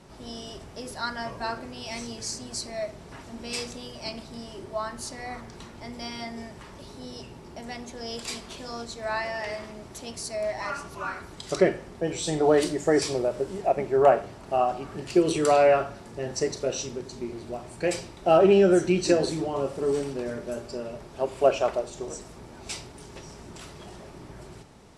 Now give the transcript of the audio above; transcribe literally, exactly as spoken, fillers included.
He is on a balcony and he sees her bathing and he wants her, and then he eventually he kills Uriah and takes her as his wife. Okay, interesting the way you phrase some of that, but I think you're right. Uh, he, he kills Uriah and takes Bathsheba to be his wife. Okay. Uh, any other details you want to throw in there that uh, help flesh out that story?